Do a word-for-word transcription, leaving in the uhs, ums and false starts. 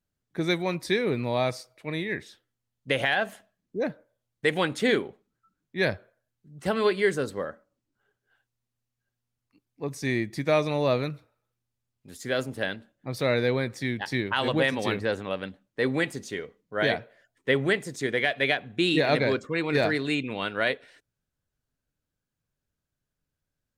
Because they've won two in the last twenty years. They have? Yeah. They've won two? Yeah. Tell me what years those were. Let's see. two thousand eleven. It was two thousand ten. I'm sorry. They went to two. Alabama won two. twenty eleven. They went to two, right? Yeah. They went to two. They got they got beat. Yeah, okay. They blew a twenty-one to three yeah. lead in one, right?